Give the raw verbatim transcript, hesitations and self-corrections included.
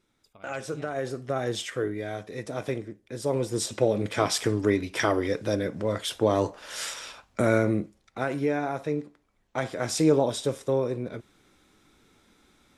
That is, Yeah. that is that is true. Yeah, it. I think as long as the supporting cast can really carry it, then it works well. Um, uh, yeah, I think I I see a lot of stuff though in